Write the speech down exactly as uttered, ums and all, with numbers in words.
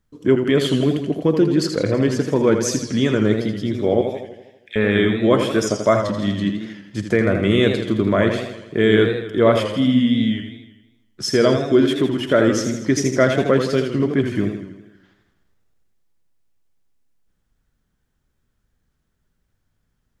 Eu penso muito por conta disso, cara. Realmente você falou a disciplina, né, que, que envolve. É, eu gosto dessa parte de, de, de treinamento e tudo mais. É, eu acho que serão coisas que eu buscarei sim, porque se encaixam bastante no meu perfil.